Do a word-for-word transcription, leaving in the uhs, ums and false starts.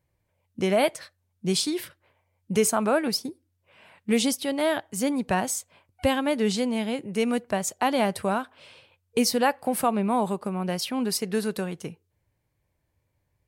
Des lettres, des chiffres, des symboles aussi. Le gestionnaire ZeniPass permet de générer des mots de passe aléatoires et cela conformément aux recommandations de ces deux autorités.